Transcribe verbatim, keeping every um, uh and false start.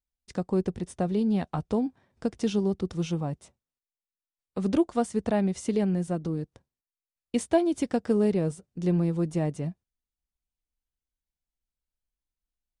какое-то представление о том, как тяжело тут выживать. Вдруг вас ветрами вселенной задует, и станете как Элэриос для моего дяди.